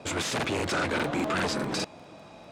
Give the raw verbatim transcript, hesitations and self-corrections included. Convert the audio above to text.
Recipients are gonna be present.